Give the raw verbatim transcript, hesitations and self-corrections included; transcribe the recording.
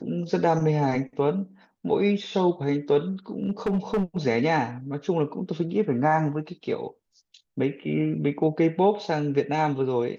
Cũng rất đam mê Hà Anh Tuấn. Mỗi show của Hà Anh Tuấn cũng không không rẻ nha. Nói chung là cũng tôi nghĩ phải ngang với cái kiểu mấy cái mấy cô K-pop sang Việt Nam vừa rồi ấy.